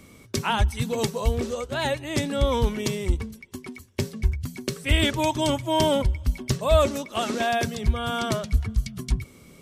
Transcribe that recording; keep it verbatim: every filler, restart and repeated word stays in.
àti gbogbo ohun tó fẹ́ nínú mi. Fi ìbùkún fún orúkọ rẹ mímọ́.